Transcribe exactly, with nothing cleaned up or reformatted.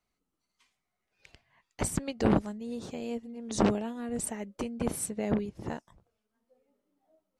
Asmi d-wwḍen yikayaden imezwura ara sɛeddin di tesdawit.